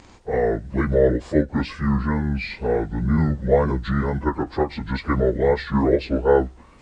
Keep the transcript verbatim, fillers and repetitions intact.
uh, late model Focus Fusions, uh, the new line of G M pickup trucks that just came out last year also have